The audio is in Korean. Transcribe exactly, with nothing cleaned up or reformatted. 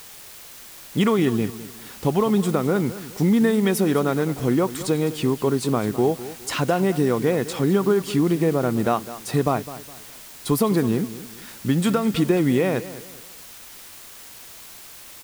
일오이일 님, 더불어민주당은 국민의힘에서 일어나는 권력 투쟁에 기웃거리지 말고 자당의 개혁에 전력을 기울이길 바랍니다. 제발. 조성재님, 민주당 비대위에